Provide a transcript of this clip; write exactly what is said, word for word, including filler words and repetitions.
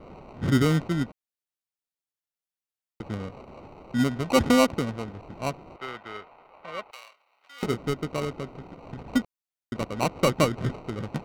不便すぎて、僕は小学生の頃です。あって、で、やっぱ、教えてされた方、なったかいですけど、